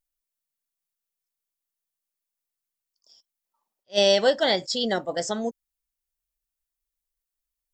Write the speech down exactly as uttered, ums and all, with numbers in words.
Eh, voy con el chino porque son muy...